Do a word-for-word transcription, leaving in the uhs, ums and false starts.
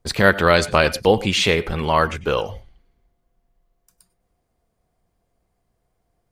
is characterized by its bulky shape and large bill.